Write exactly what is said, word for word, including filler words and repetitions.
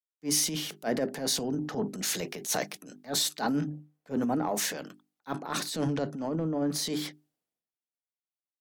bis sich bei der Person Totenflecke zeigten. Erst dann könne man aufhören. Ab achtzehnhundertneunundneunzig